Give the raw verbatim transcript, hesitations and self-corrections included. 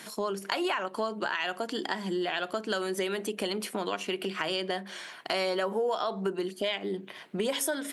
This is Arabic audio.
خالص. أي علاقات بقى، علاقات الأهل، علاقات لو زي ما أنتِ اتكلمتِ في موضوع شريك الحياة ده، آآ لو هو أب بالفعل، بيحصل